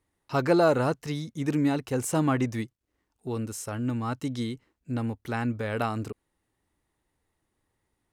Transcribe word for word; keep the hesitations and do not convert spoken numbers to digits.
ಹಗಲಾರಾತ್ರಿ ಇದ್ರ್ ಮ್ಯಾಲ್ ಕೆಲ್ಸಾ ಮಾಡಿದ್ವಿ, ಒಂದ್ ಸಣ್ ಮಾತಿಗಿ ನಮ್ ಪ್ಲಾನ್ ಬ್ಯಾಡ ಅಂದ್ರು.